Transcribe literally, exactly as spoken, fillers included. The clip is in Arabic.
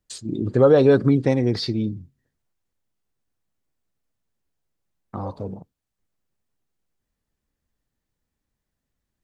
انت بقى بيعجبك مين تاني غير شيرين؟ اه طبعا.